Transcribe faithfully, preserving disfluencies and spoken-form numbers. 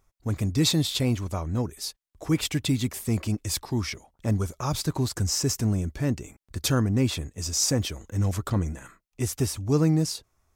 When conditions change without notice, quick strategic thinking is crucial. And with obstacles consistently impending, determination is essential in overcoming them. It's this willingness,